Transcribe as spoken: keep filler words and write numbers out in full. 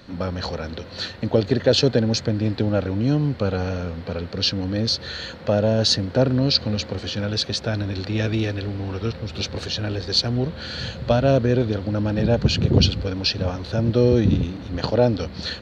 va mejorando. En cualquier caso, tenemos pendiente una reunión para, para el próximo mes para sentarnos con los profesionales que están en el día a día en el uno uno dos, nuestros profesionales de SAMUR, para ver de alguna manera pues qué cosas podemos ir avanzando y, y mejorando.